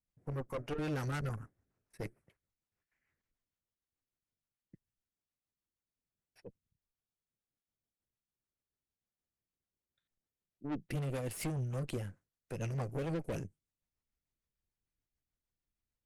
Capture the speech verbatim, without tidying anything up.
Con el control en la mano. Sí. Uy, tiene que haber sido un Nokia, pero no me acuerdo cuál.